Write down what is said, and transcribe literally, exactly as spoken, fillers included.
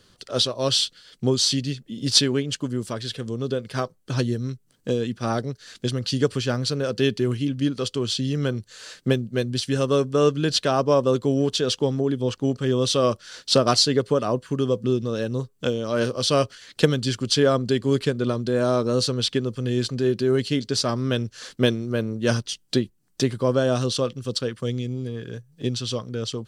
Altså også mod City. I, i teorien skulle vi jo faktisk have vundet den kamp herhjemme øh, i Parken, hvis man kigger på chancerne, og det, det er jo helt vildt at stå og sige, men, men, men hvis vi havde været, været lidt skarpere og været gode til at score mål i vores gode perioder, så, så er jeg ret sikker på, at outputtet var blevet noget andet. Øh, og, og så kan man diskutere, om det er godkendt, eller om det er at redde sig med skindet på næsen. Det, det er jo ikke helt det samme, men, men, men jeg, det, det kan godt være, at jeg havde solgt den for tre point inden, øh, inden sæsonen, da jeg så